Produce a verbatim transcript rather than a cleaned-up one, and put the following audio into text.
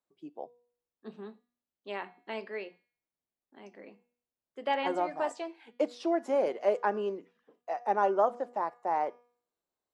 people. Mm-hmm. Yeah, I agree. I agree. Did that answer your that. question? It sure did. I, I mean, and I love the fact that